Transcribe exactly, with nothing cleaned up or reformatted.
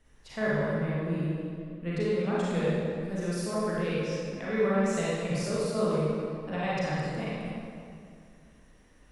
Terrible, it made me weep, but it did me much good, because it was sore for days, and every word I said came so slowly that I had time to think.